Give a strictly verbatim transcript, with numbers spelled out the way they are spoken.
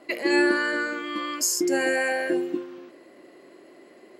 Instead